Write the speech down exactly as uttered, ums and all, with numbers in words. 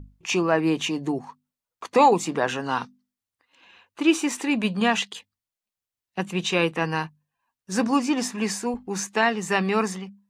человечий дух. Кто у тебя жена? Три сестры-бедняжки, — отвечает она. Заблудились в лесу, устали, замерзли.